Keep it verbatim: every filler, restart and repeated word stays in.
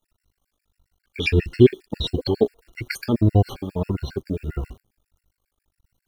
J'ai été, en ce temps, extrêmement favorable à cette mesure.